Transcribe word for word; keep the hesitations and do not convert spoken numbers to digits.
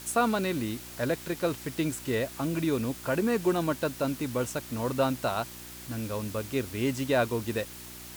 ಹೊಸ ಮನೆಲಿ ಎಲೆಕ್ಟ್ರಿಕಲ್ ಫಿಟ್ಟಿಂಗ್ಸ್ಗೆ ಅಂಗ್ಡಿಯೋನು ಕಡ್ಮೆ ಗುಣಮಟ್ಟದ್ ತಂತಿ ಬಳ್ಸಕ್ ನೋಡ್ದಾಂತ ನಂಗ್ ಅವ್ನ್ ಬಗ್ಗೆ ರೇಜಿಗೆ ಆಗೋಗಿದೆ.